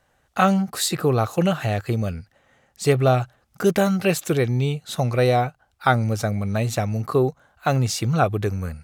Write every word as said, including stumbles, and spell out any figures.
आं खुसिखौ लाख'नो हायाखैमोन जेब्ला गोदान रेस्टुरेन्टनि संग्राया आं मोजां मोननाय जामुंखौ आंनिसिम लाबोदोंमोन।